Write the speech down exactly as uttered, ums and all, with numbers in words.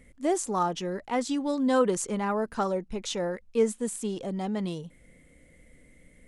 This lodger, as you will notice in our colored picture, is the sea anemone.